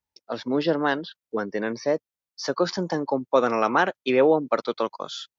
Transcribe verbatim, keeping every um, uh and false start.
Els meus germans, quan tenen set, s'acosten tant com poden a la mar i beuen per tot el cos.